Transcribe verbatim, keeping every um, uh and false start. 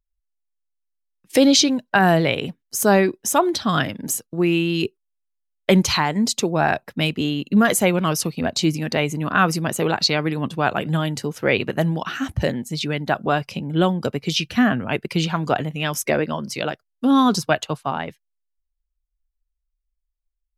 Finishing early. So sometimes we intend to work, maybe you might say, when I was talking about choosing your days and your hours, you might say, well, actually, I really want to work like nine till three. But then what happens is you end up working longer because you can, right? Because you haven't got anything else going on. So you're like, well, I'll just work till five.